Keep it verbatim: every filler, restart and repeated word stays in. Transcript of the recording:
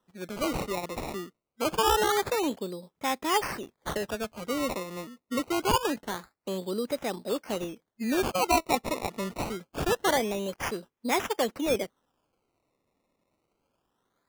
zirga-zirga da shi. Wata rana wata ungulu ta tashi sai ta ga kare zaune. Da ke damunta, ungulu ta tambayi kare, me yasa ba ka cin abinci? Sai karen nan ya ce, na shagaltu ne da